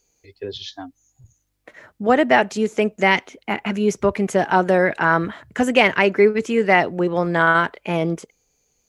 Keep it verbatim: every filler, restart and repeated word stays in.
كل شيء شام. What about, do you think that, have you spoken to other, um, because again, I agree with you that we will not end